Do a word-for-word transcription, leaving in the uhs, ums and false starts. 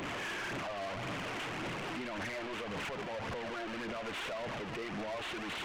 uh, you know, handles of the football program in and of itself. But Dave Lawson is